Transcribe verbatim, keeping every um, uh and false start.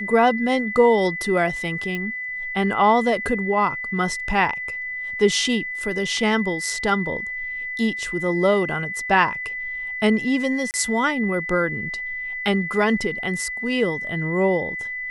Grub meant gold to our thinking, and all that could walk must pack. The sheep for the shambles stumbled, each with a load on its back, and even the swine were burdened, and grunted and squealed and rolled.